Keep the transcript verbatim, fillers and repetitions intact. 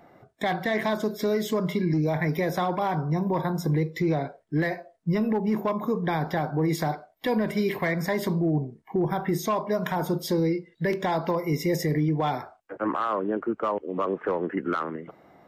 การจ่ายค่าชดเชยส่วนที่เหลือให้แก่ชาวบ้านยังบ่ทันสำเร็จเทื่อและยังบ่มีความคืบหน้าจากบริษัทเจ้าหน้าที่แขวงไชสมบูรณ์ผู้รับผิดชอบเรื่องค่าชดเชยได้กล่าวต่อเอเชียเสรีว่าทำอ้าวยังคือเก่าบางช่วงทิศหลังนี่